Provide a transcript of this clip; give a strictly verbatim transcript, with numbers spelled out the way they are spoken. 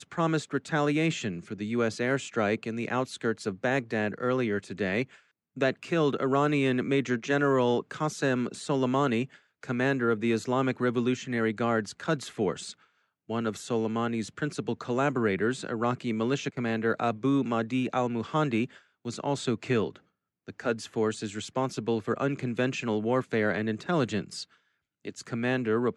promised retaliation for the U S airstrike in the outskirts of Baghdad earlier today that killed Iranian Major General Qasem Soleimani, commander of the Islamic Revolutionary Guard's Quds Force. One of Soleimani's principal collaborators, Iraqi militia commander Abu Mahdi al-Muhandi, was also killed. The Quds Force is responsible for unconventional warfare and intelligence. Its commander reported